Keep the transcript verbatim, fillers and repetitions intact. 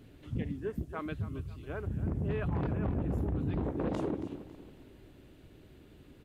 fiscaliser, se faire mettre un oxygène et en faire une question de décontamination.